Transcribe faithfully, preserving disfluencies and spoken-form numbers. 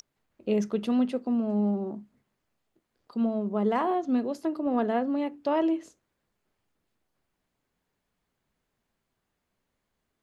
Escucho mucho como, como baladas, me gustan como baladas muy actuales.